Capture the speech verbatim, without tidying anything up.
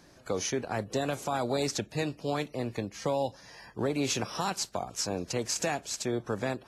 should identify ways to pinpoint and control radiation hotspots and take steps to prevent